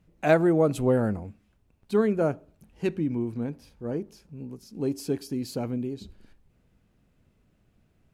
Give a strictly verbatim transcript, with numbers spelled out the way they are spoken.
everyone's wearing them. During the hippie movement, right, late sixties, seventies,